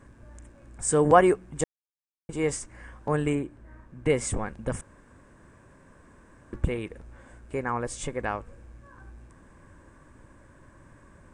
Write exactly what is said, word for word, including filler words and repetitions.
So what you change is only this one, the played. Okay, now let's check it out.